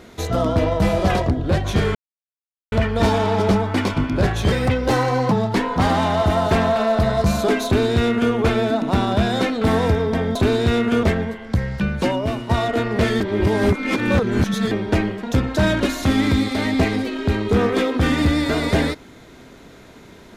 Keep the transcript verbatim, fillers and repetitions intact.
Let you know, let you know, I searched everywhere, high and low, everywhere, for a heart and wind. Took time to see the real me.